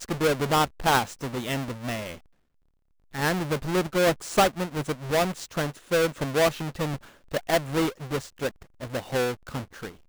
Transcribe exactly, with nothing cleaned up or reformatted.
This bill did not pass till the end of May, and the political excitement was at once transferred from Washington to every district of the whole country.